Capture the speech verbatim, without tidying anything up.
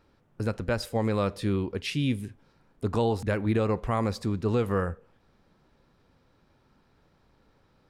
is that the best formula to achieve the goals that WeDodo promised to deliver?